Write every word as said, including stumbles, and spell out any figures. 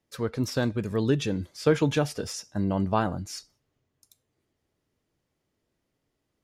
were concerned with religion, social justice, and non-violence.